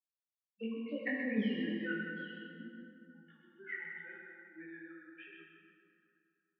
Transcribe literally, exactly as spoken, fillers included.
Écoutez un olivier. Il y a un petit film entre deux chanteurs qui pouvaient faire l'objet d'un film.